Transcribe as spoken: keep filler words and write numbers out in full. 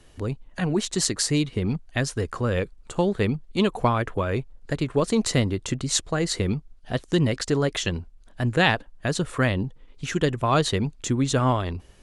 and wished to succeed him as their clerk, told him in a quiet way that it was intended to displace him at the next election, and that, as a friend, he should advise him to resign.